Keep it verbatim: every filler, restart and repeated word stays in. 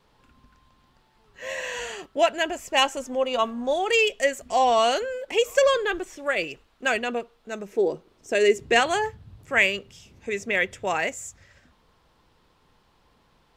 What number spouse is Morty on? Morty is on, he's still on number three. No, number number four. So there's Bella Frank, who's married twice.